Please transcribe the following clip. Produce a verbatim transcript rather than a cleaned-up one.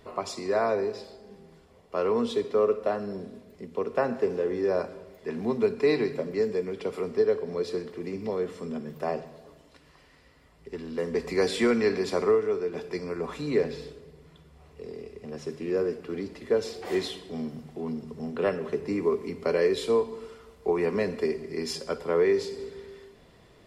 capacidades para un sector tan importante en la vida del mundo entero y también de nuestra frontera como es el turismo es fundamental. La investigación y el desarrollo de las tecnologías eh, en las actividades turísticas es un, un, un gran objetivo y para eso obviamente es a través